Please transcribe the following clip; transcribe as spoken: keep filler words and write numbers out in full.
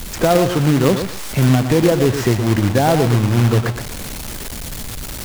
Estados Unidos en materia de seguridad en el mundo.